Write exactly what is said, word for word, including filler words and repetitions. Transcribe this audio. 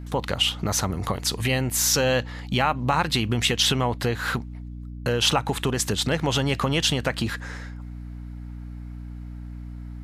spotkasz na samym końcu. Więc ja bardziej bym się trzymał tych szlaków turystycznych, może niekoniecznie takich